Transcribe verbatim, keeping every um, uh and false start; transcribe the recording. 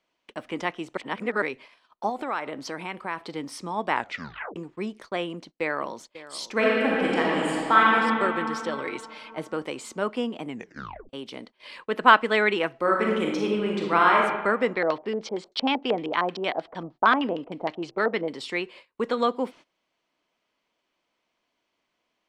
of Kentucky's Brewery. All their items are handcrafted in small batches in reclaimed barrels, straight from Kentucky's finest bourbon distilleries, as both a smoking and an agent. With the popularity of bourbon continuing to rise, Bourbon Barrel Foods has championed the idea of combining Kentucky's bourbon industry with the local